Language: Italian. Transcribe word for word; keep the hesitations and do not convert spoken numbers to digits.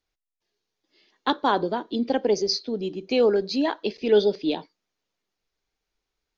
A Padova intraprese studi di teologia e filosofia.